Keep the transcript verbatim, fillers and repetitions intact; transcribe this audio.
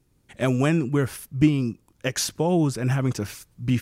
And when we're f- being exposed and having to f- be